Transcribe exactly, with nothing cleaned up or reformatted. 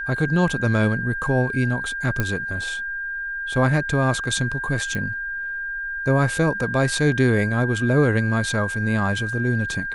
I could not at the moment recall Enoch's appositeness, so I had to ask a simple question, though I felt that by so doing I was lowering myself in the eyes of the lunatic.